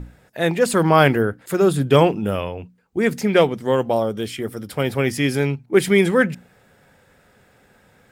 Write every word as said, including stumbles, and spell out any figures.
And just a reminder, for those who don't know, we have teamed up with Rotoballer this year for the twenty twenty season, which means we're